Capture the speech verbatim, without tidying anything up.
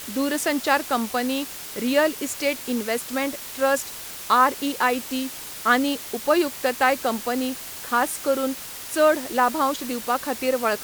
दूरसंचार company, real estate investment trust REIT आनी उपयुक्तताय कंपनी खास करून चड लाभांश दिवपा खातीर वळखतात.